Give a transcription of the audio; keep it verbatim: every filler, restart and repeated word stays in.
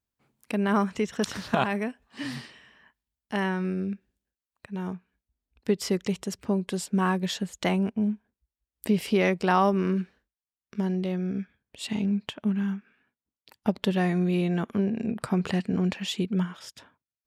Genau, die dritte Frage. ähm, genau. Bezüglich des Punktes magisches Denken. Wie viel Glauben man dem schenkt oder ob du da irgendwie einen, einen kompletten Unterschied machst.